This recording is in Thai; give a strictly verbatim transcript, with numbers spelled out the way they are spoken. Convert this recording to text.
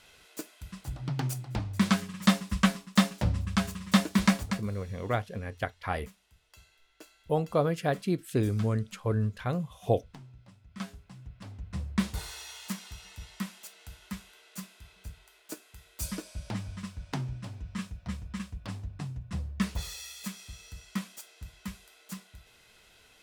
รัฐธรรมนูญแห่งราชอาณาจักรไทยองค์กรวิชาชีพสื่อมวลชนทั้งหก